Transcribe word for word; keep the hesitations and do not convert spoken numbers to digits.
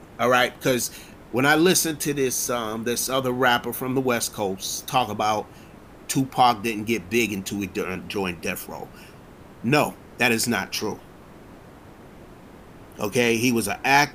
All right, because when I listened to this um, this other rapper from the West Coast talk about Tupac didn't get big until he joined Death Row. No, that is not true. Okay, he was an actor.